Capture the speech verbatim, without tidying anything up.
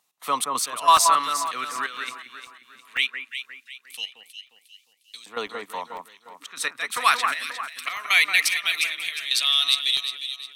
Film school was awesome. It was really grateful. It was really grateful. I was going to say, thanks for watching, man. All right, next comment we have here is on a video.